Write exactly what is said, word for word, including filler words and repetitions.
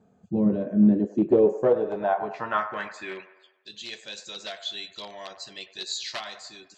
Florida. And then if we go further than that, which we're not going to, the G F S does actually go on to make this try to